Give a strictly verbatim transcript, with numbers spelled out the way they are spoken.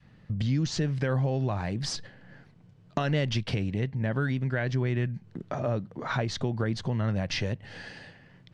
abusive their whole lives, uneducated, never even graduated uh, high school, grade school, none of that shit.